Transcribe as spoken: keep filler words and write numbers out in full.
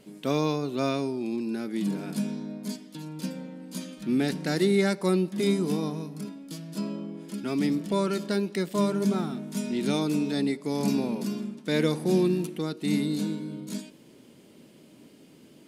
toda una vida me estaría contigo. No me importa en qué forma, ni dónde, ni cómo, pero junto a ti.